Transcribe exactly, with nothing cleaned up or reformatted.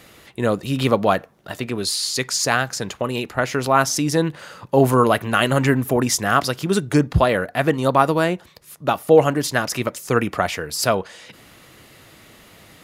You know, he gave up what? I think it was six sacks and twenty-eight pressures last season over like nine hundred forty snaps. Like, he was a good player. Evan Neal, by the way, about four hundred snaps, gave up thirty pressures. So